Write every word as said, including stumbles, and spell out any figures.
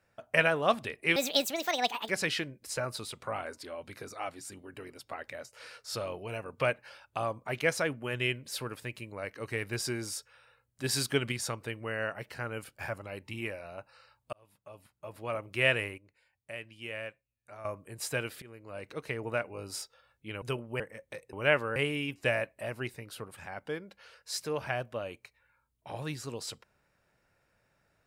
And I loved it. It was, it's, it's really funny. Like I, I guess I shouldn't sound so surprised, y'all, because obviously we're doing this podcast, so whatever. But um, I guess I went in sort of thinking like, okay, this is this is going to be something where I kind of have an idea of of of what I'm getting, and yet um, instead of feeling like, okay, well that was, you know, the way, whatever way that everything sort of happened, still had like all these little surprises.